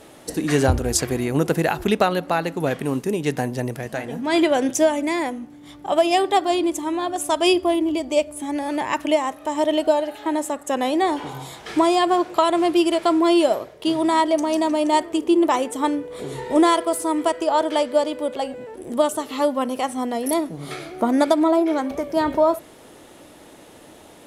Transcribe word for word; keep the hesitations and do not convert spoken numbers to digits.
यस्तो इज्जत जाँदो रहेछ फेरि हुन त फेरि आफूले पाल्ने पालेको भए पनि हुन्थ्यो नि इज्जत जान्ने भए त हैन मैले भन्छु हैन अब एउटा बहिनी छ म अब सबै बहिनीले देख्छन् आफूले हात पाहारले गरेर खान सक्छन् हैन म अब कर्म बिग्रेको मै हो कि उनीहरूले महिना महिना ती तीन भाइ छन् उनीहरूको सम्पत्ति अरूलाई गरिबहरूलाई बसा खाऊ भनेका छन् हैन भन्न त मलाई नि भन्थे त्यहाँ बस